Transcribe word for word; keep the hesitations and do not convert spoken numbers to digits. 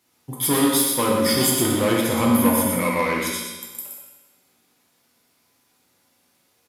Flugzeugs zwei Beschuss durch leichte Handwaffen erreicht.